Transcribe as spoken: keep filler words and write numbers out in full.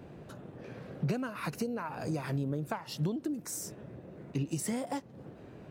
جمع حاجتين يعني ما ينفعش، دونت ميكس. الإساءة